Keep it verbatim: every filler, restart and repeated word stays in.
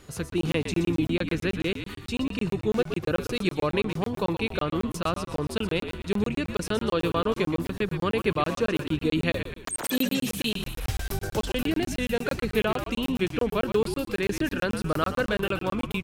सकती हैं। चीनी मीडिया के जरिए चीन की हुकूमत की तरफ से ये वार्निंग हांगकांग के कानून साज कौंसिल में जमहूरियत पसंद नौजवानों के मुंतखब होने के बाद जारी की गई है। ऑस्ट्रेलिया ने श्रीलंका के खिलाफ तीन विकेटों पर दो सौ तिरसठ रन बनाकर बैनुल-अक़वामी टी